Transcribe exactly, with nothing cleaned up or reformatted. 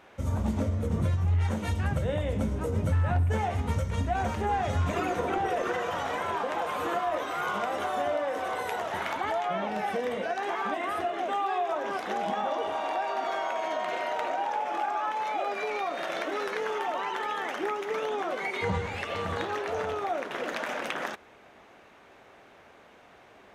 Hey, that's it, that's it, that's it, that's it, that's it. Make some noise. One more, one more, one more, one more.